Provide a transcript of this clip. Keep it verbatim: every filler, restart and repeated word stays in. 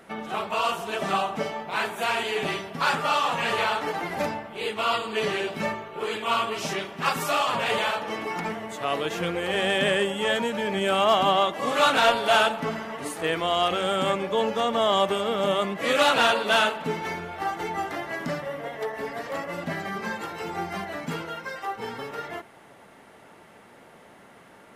Cambazlıkla benzeyilik pervaneye, imanlıyım duymamışım efsaneye. Çalışın ey yeni dünya kuran eller, İstimarın kol kanadın kıran eller.